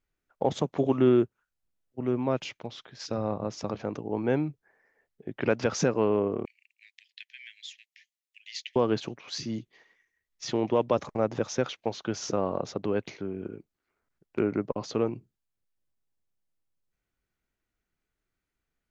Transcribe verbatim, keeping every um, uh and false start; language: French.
Enfin, pour le, pour le match, je pense que ça, ça reviendra au même, et que l'adversaire euh, l'histoire et surtout si, si on doit battre un adversaire, je pense que ça, ça doit être le, le, le Barcelone.